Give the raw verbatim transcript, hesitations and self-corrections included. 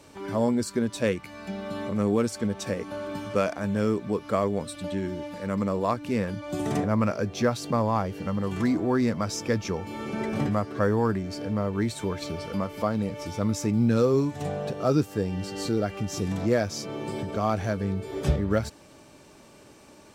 how long it's going to take. I don't know what it's going to take, but I know what God wants to do, and I'm going to lock in, and I'm going to adjust my life, and I'm going to reorient my schedule and my priorities and my resources and my finances. I'm going to say no to other things so that I can say yes to God having a rest.